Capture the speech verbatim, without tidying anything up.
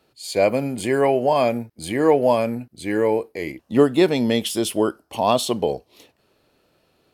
seven zero one, zero one zero eight. Your giving makes this work possible.